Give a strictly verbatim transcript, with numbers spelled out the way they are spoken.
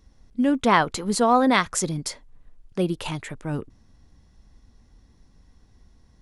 No doubt it was all an accident, Lady Cantrip wrote.